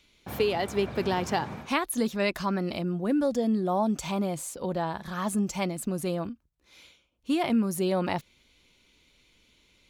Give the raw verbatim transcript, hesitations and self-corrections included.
Fee als Wegbegleiter. Herzlich willkommen im Wimbledon Lawn Tennis oder Rasentennis Museum. Hier im Museum erfahren